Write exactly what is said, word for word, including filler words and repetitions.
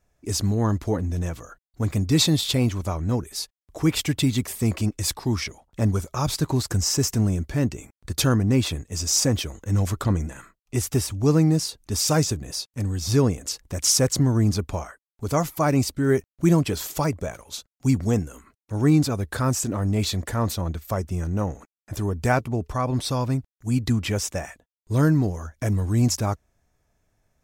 is more important than ever. When conditions change without notice, quick strategic thinking is crucial. And with obstacles consistently impending, determination is essential in overcoming them. It's this willingness, decisiveness, and resilience that sets Marines apart. With our fighting spirit, we don't just fight battles, we win them. Marines are the constant our nation counts on to fight the unknown. And through adaptable problem solving, we do just that. Learn more at marines dot com.